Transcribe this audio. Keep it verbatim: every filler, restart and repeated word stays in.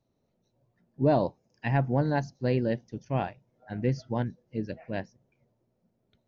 Well, I have one last playlist to try, and this one is a classic.